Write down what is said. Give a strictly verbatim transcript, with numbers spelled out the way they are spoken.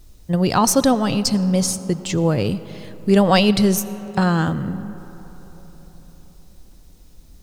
And we also don't want you to miss the joy. We don't want you to um,